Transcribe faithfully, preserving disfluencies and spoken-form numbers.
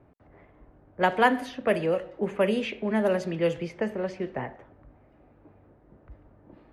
La planta superior oferix una de les millors vistes de la ciutat.